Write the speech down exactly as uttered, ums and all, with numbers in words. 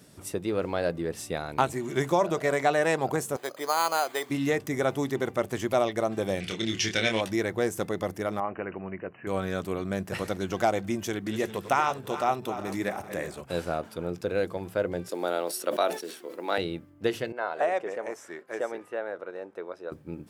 Iniziativa ormai da diversi anni. Anzi, ricordo che regaleremo questa settimana dei biglietti gratuiti per partecipare al grande evento, quindi ci tenevo a dire questo, e poi partiranno anche le comunicazioni, naturalmente potrete giocare e vincere il biglietto tanto tanto, come dire, atteso. Esatto, un'ulteriore conferma insomma la nostra parte ormai decennale, eh perché beh, siamo, eh sì, eh siamo sì. insieme praticamente quasi dal